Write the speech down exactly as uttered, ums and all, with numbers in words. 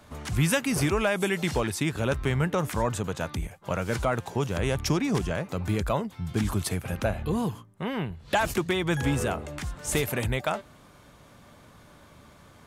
Visa की zero liability policy गलत payment और फ्रॉड से बचाती है, और अगर कार्ड खो जाए या चोरी हो जाए तब भी अकाउंट बिल्कुल सेफ रहता है। ओह, टैप टू पे विद वीजा, सेफ रहने का